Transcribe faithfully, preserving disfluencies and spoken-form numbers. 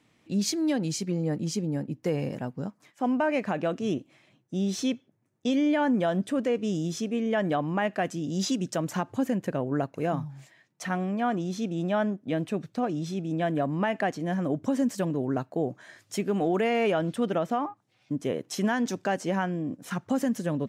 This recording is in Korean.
이십 년, 이십일 년, 이십이 년 이때라고요? 선박의 가격이 이십일 년 연초 대비 이십일 년 연말까지 이십이 점 사 퍼센트가 올랐고요. 어. 작년 이십이 년 연초부터 이십이 년 연말까지는 한 오 퍼센트 정도 올랐고 지금 올해 연초 들어서 이제 지난주까지 한 사 퍼센트 정도